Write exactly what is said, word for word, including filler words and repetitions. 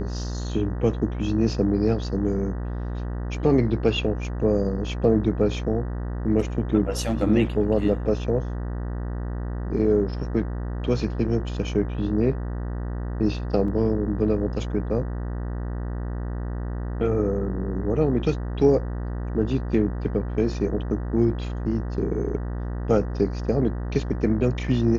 J'aime pas trop cuisiner, ça m'énerve, ça me... Je suis pas un mec de patience, je suis pas, je suis pas un mec de patience. Moi, je trouve que pour Impatient comme cuisiner, il mec, faut avoir de la ok. patience. Et euh, je trouve que toi, c'est très bien que tu saches euh, cuisiner. Et c'est un bon, bon avantage que tu as. Euh, voilà, mais toi, toi, tu m'as dit que tes, tes plats préférés, c'est entrecôte, frites, euh, pâtes, et cetera. Mais qu'est-ce que tu aimes bien cuisiner?